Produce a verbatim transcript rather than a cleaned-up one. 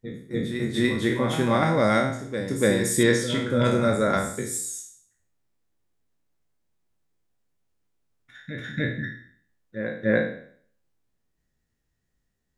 De, de, de continuar lá, muito bem, se esticando nas árvores. É, é,